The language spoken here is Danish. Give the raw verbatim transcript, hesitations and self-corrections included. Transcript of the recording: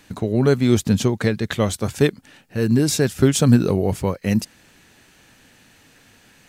Coronavirus, den såkaldte cluster fem, havde nedsat følsomhed over for anti